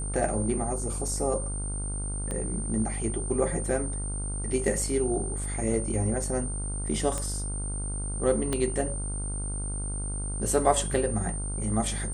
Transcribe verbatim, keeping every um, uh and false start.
او ليه معزة خاصة من ناحيته. كل واحد فاهم ليه تأثيره في حياتي. يعني مثلا في شخص قريب مني جدا بس انا ما بعرفش اتكلم معاه، يعني ما بعرفش